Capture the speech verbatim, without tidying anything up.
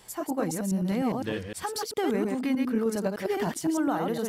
사고가 있었는데요. 네. 삼십 대 외국인의 근로자가 크게 다친 걸로 알려졌습니다.